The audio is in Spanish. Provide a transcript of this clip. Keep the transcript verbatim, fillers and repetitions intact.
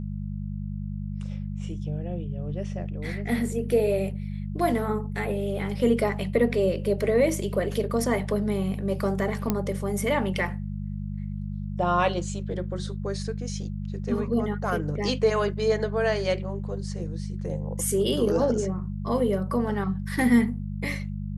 Sí, qué maravilla. Voy a hacerlo, voy a hacerlo. Así que, bueno, eh, Angélica, espero que, que pruebes y cualquier cosa después me, me contarás cómo te fue en cerámica. Dale, sí, pero por supuesto que sí. Yo te voy Bueno, contando y Angélica, te voy pidiendo por ahí algún consejo si tengo sí, dudas. obvio, obvio, cómo no.